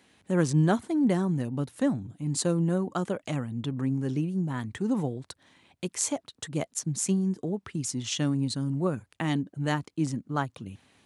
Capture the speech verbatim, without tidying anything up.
There is nothing down there but film, and so no other errand to bring the leading man to the vault except to get some scenes or pieces showing his own work, and that isn't likely.